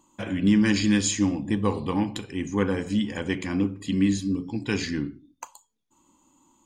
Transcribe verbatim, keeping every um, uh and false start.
Il a une imagination débordante et voit la vie avec un optimisme contagieux.